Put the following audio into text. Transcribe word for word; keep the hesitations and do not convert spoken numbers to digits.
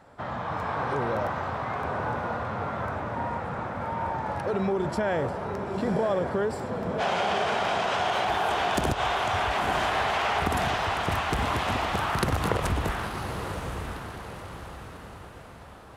Here we go. What the mood to change? Keep balling, Chris.